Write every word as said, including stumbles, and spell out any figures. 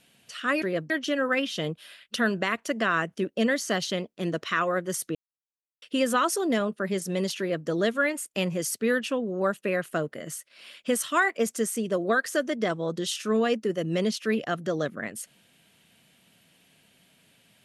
entirety of their generation turned back to God through intercession and the power of the Spirit. He is also known for his ministry of deliverance and his spiritual warfare focus. His heart is to see the works of the devil destroyed through the ministry of deliverance.